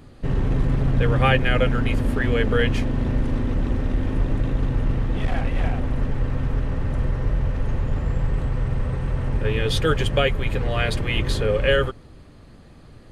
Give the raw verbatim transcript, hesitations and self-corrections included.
They were hiding out underneath a freeway bridge. Yeah, yeah. Uh, you know, Sturgis Bike Week in the last week, so every